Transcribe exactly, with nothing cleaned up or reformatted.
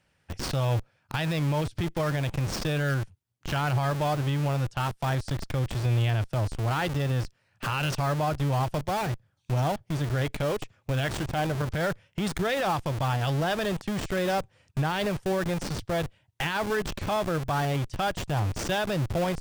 So I think most people are going to consider John Harbaugh to be one of the top five, six coaches in the N F L. So what I did is, how does Harbaugh do off a bye? Well, he's a great coach with extra time to prepare. He's great off a bye. eleven and two straight up, nine and four against the spread. Average cover by a touchdown, seven points